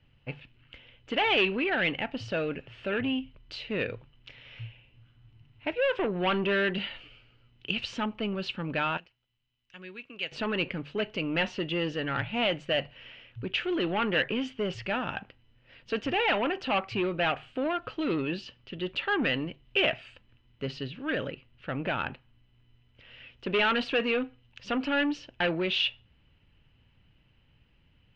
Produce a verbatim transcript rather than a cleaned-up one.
Today we are in episode thirty-two. Have you ever wondered if something was from God? I mean, we can get so many conflicting messages in our heads that we truly wonder, is this God? So today I want to talk to you about four clues to determine if this is really from God. To be honest with you, sometimes I wish